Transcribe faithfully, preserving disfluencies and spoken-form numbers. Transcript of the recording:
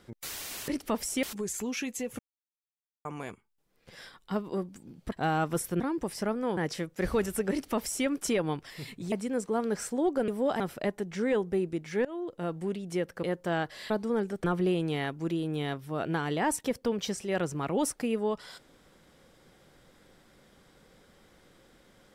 По всем... Вы слушаете программы. А, а в Трампу все равно иначе приходится говорить по всем темам. И один из главных слоганов его — это «Drill, baby, drill», «Бури, детка». Это про Дональда обновление бурения в, на Аляске, в том числе разморозка его.